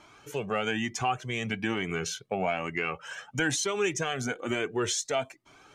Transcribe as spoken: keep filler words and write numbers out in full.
Brother, you talked me into doing this a while ago. There's so many times that, that we're stuck